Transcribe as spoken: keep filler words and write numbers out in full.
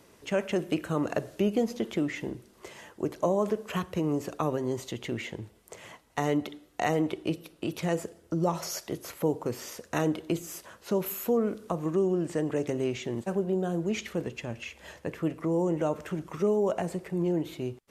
Church has become a big institution with all the trappings of an institution, and and it it has lost its focus, and it's so full of rules and regulations. That would be my wish for the church, that it would grow in love, it would grow as a community.